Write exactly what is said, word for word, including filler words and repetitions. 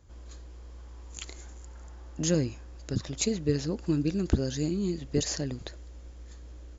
джой подключи сберзвук в мобильном приложении сбер салют